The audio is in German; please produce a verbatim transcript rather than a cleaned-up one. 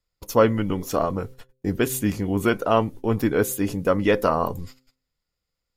zwei Mündungsarme, den westlichen Rosette-Arm und den östlichen Damietta-Arm.